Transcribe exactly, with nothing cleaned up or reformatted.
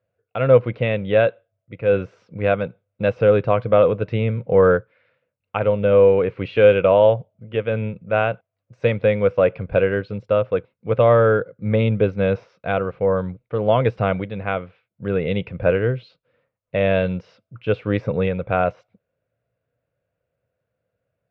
I don't know if we can yet because we haven't necessarily talked about it with the team, or I don't know if we should at all, given that. Same thing with like competitors and stuff. Like with our main business, Ad Reform, for the longest time, we didn't have really any competitors. And just recently in the past